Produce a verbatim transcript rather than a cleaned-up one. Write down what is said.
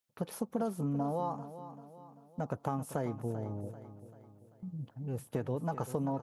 トキソプラズマは、なんか単細胞ですけど、なんかその